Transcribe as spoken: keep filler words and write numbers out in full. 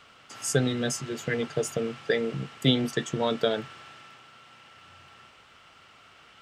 send me messages for any custom thing themes that you want done.